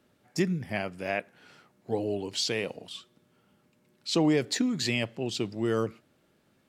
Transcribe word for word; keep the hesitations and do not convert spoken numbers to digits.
didn't have that role of sales. So we have two examples of where